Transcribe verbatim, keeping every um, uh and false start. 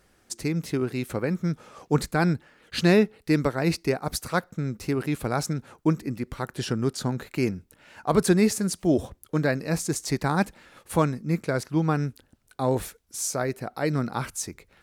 Systemtheorie verwenden und dann schnell den Bereich der abstrakten Theorie verlassen und in die praktische Nutzung gehen. Aber zunächst ins Buch und ein erstes Zitat von Niklas Luhmann auf Seite einundachtzig.